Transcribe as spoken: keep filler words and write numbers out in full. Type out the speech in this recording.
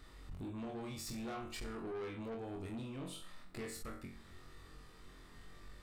el modo Easy Launcher o el modo de niños, que es prácticamente